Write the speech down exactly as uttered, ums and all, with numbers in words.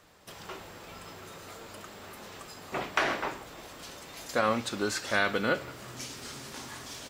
down to this cabinet.